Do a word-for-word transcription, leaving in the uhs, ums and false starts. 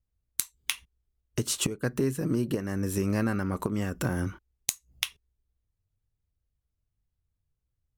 ekicweka tezamu igana nizingana na makumi ataano.